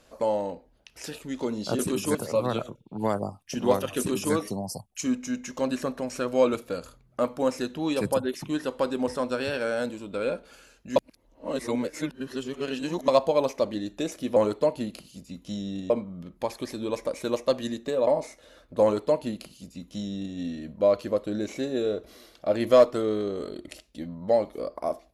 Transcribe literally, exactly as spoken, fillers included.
ton circuit cognitif, Ah, c'est quelque chose, exact. ça veut Voilà, dire voilà, tu dois voilà, faire c'est quelque chose, exactement ça. tu, tu, tu conditionnes ton cerveau à le faire. Un point, c'est tout, il n'y a C'est pas tout. d'excuse, il n'y a pas d'émotion derrière, y a rien du tout derrière. Du Ouais, c'est au- c'est le- c'est- je je joue par rapport à la stabilité, ce qui va dans le temps, qui, qui, qui- qui- parce que c'est de la, sta- c'est la stabilité, la avance dans le temps qui, qui, qui, qui- bah, qui va te laisser euh, arriver à te, qui- bon, à